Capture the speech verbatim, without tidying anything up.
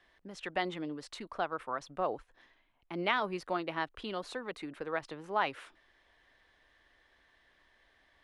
Mister Benjamin was too clever for us both, and now he's going to have penal servitude for the rest of his life.